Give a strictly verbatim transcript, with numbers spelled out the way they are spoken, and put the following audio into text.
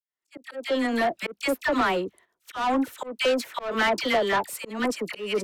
ചിത്രത്തിൽ നിന്ന് വ്യത്യസ്തമായി ഫൗണ്ട് ഫൂട്ടേജ് ഫോർമാറ്റിലല്ല സിനിമ ചിത്രീകരിച്ചത്.